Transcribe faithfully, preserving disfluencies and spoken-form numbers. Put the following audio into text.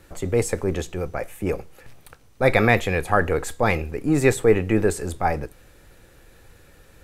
So you basically just do it by feel. Like I mentioned, it's hard to explain. The easiest way to do this is by the